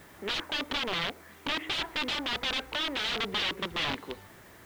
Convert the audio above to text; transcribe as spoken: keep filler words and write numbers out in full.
Na contramão, deixa a fibra motora planar do outro veículo.